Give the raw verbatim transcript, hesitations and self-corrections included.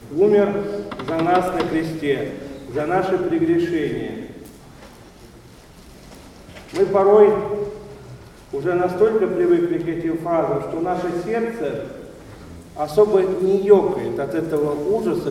умер за нас на кресте, за наши прегрешения. Мы порой уже настолько привыкли к этим фразам, что наше сердце особо не ёкает от этого ужаса,